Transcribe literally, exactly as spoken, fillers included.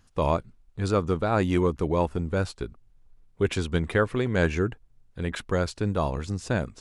thought is of the value of the wealth invested, which has been carefully measured and expressed in dollars and cents.